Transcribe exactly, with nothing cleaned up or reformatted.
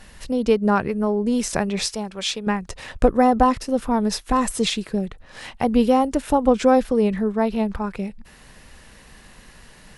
Daphne did not in the least understand what she meant, but ran back to the farm as fast as she could, and began to fumble joyfully in her right-hand pocket.